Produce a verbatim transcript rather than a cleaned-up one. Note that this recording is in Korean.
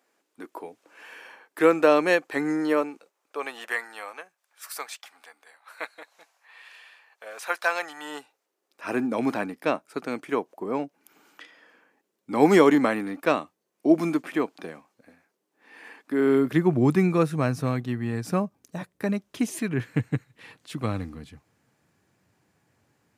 넣고 그런 다음에 백 년 또는 이백 년을 숙성시키면 된대요. 설탕은 이미 다른 너무 다니까 설탕은 필요 없고요. 너무 열이 많이 나니까 오븐도 필요 없대요. 그 그리고 모든 것을 완성하기 위해서 약간의 키스를 추가하는 거죠.